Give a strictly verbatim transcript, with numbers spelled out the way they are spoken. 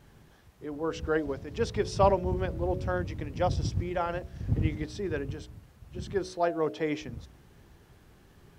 it works great with it. Just gives subtle movement, little turns. You can adjust the speed on it, and you can see that it just, just gives slight rotations.